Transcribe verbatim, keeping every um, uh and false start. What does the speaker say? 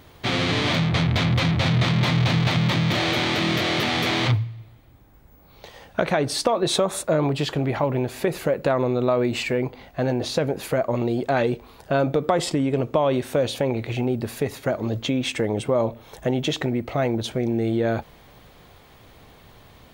Okay, to start this off, um, we're just going to be holding the fifth fret down on the low E string and then the seventh fret on the A. Um, but basically you're going to bar your first finger because you need the fifth fret on the G string as well. And you're just going to be playing between the uh,